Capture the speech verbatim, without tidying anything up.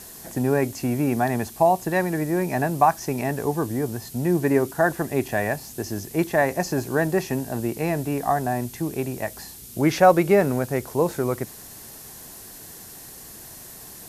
To Newegg T V, my name is Paul. Today I'm going to be doing an unboxing and overview of this new video card from H I S. This is H I S's rendition of the A M D R nine two eighty X. We shall begin with a closer look at